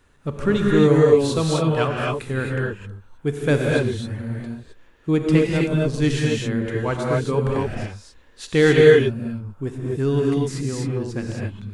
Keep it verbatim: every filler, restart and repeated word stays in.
A pretty girl of somewhat doubtful character, with feathers in her head, who had taken up a position to watch them go past, stared at them with ill-concealed resentment.